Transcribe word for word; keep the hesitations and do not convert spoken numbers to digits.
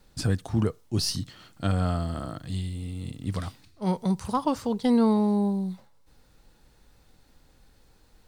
Ça va être cool aussi. Euh, et, et voilà. On, on pourra refourguer nos...